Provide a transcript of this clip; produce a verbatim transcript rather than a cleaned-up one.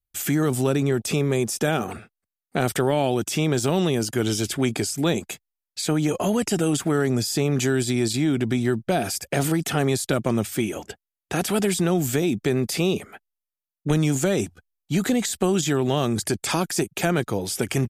Fear of letting your teammates down. After all, a team is only as good as its weakest link, so you owe it to those wearing the same jersey as you to be your best every time you step on the field. That's why there's no vape in team. When you vape, you can expose your lungs to toxic chemicals that can